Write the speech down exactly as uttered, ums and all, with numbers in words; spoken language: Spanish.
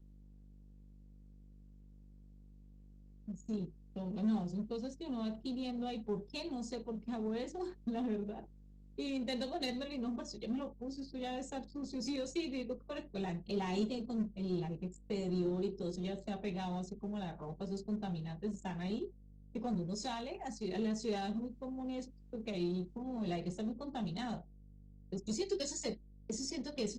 Sí, como no, son cosas que uno va adquiriendo ahí. ¿Por qué? No sé por qué hago eso, la verdad. Y intento ponérmelo y no, pues ya me lo puse, eso ya debe estar sucio. Sí o sí, digo que por el, el aire, con el aire exterior y todo eso ya se ha pegado así como la ropa, esos contaminantes están ahí. Y cuando uno sale, a ciudad, la ciudad es muy común eso, porque ahí como el aire está muy contaminado. Pues yo siento que eso se, eso siento que eso